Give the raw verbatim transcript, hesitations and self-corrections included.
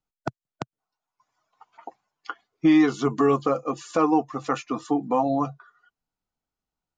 He is the brother of fellow professional footballer